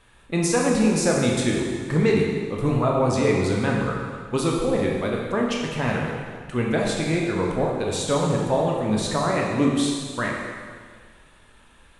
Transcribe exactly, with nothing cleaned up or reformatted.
In seventeen seventy-two, a committee, of whom Lavoisier was a member, was appointed by the French Academy to investigate the report that a stone had fallen from the sky at Loos, France.